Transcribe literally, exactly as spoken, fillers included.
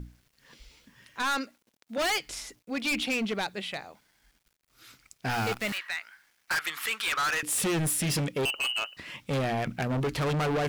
Um, what would you change about the show, uh, if anything? I've been thinking about it since season eight, and I remember telling my wife